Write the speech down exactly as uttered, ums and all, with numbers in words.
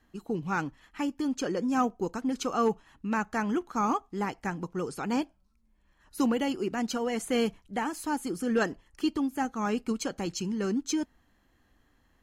khủng hoảng hay tương trợ lẫn nhau của các nước châu Âu mà càng lúc khó lại càng bộc lộ rõ nét. Dù mới đây Ủy ban châu Âu E C đã xoa dịu dư luận khi tung ra gói cứu trợ tài chính lớn chưa